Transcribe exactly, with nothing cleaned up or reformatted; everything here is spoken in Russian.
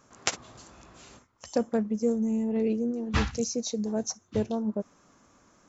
кто победил на евровидении в две тысячи двадцать первом году